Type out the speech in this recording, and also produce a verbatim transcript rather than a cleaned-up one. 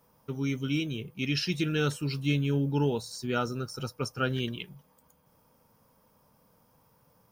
выявление и решительное осуждение угроз, связанных с распространением.